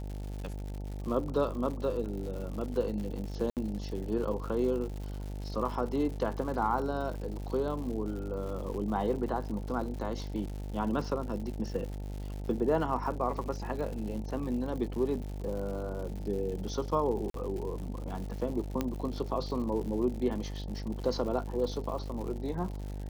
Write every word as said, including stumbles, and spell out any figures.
مبدأ مبدأ ال- مبدأ إن الإنسان شرير أو خير، الصراحة دي بتعتمد على القيم وال- والمعايير بتاعة المجتمع اللي أنت عايش فيه. يعني مثلا هديك مثال. في البداية أنا هحب أعرفك بس حاجة، إن الإنسان مننا بيتولد آه، ب- بصفة و... و... يعني أنت فاهم، بيكون بيكون صفة أصلا مو- مولود بيها، مش مش مكتسبة، لأ هي صفة أصلا مولود بيها.